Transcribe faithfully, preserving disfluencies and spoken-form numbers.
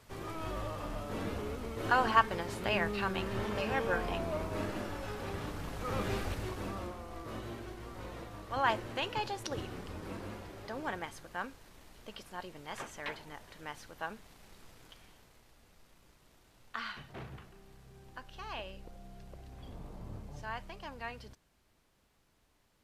Oh, happiness, they are coming. They are burning. Well, I think I just leave. Don't want to mess with them. I think it's not even necessary to, ne to mess with them. Ah. Okay. So I think I'm going to...